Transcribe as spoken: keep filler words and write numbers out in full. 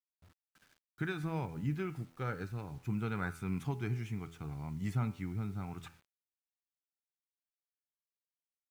그래서 이들 국가에서 좀 전에 말씀 서두에 해주신 것처럼 이상기후 현상으로